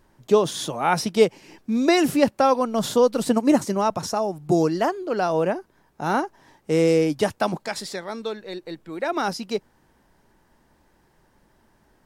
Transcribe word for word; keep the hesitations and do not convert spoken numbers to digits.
Así que Melfi ha estado con nosotros. Se nos, mira, se nos ha pasado volando la hora. ¿Ah? Eh, ya estamos casi cerrando el, el, el programa, así que